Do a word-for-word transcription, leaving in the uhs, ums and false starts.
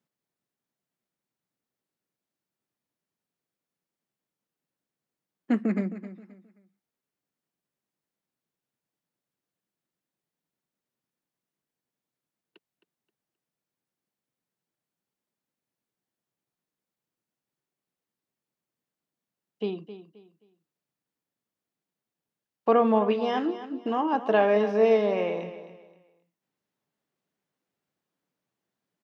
Sí. Promovían, ¿no? A través de